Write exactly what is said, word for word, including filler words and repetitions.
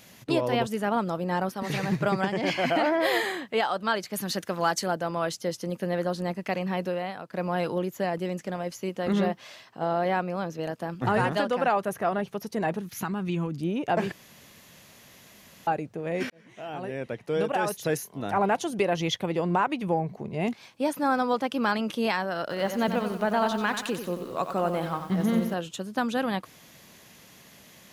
Nie, to alebo... ja vždy zavolám novinárov, samozrejme v prvom rade. Ja od malička som všetko vláčila domov, ešte, ešte nikto nevedel, že nejaká Karin hajduje, okrem mojej ulice a Devinskej Novej Vsi, takže mm-hmm. uh, ja milujem zvieratá. Ale to je dobrá otázka, ona ich v podstate najprv sama vyhodí, aby... tu, hej. Á, ale, nie, tak to je, dobrá, to je cestná. Ale na čo zbieraš ježka? Veď on má byť vonku, nie? Jasné, len on bol taký malinký a ja, ja som najprv zbadala, že mačky sú okolo neho. Mm-hmm. Ja som myslela, že čo to tam žerú, nejakú